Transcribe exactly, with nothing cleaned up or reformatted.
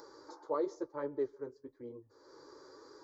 twice the time difference between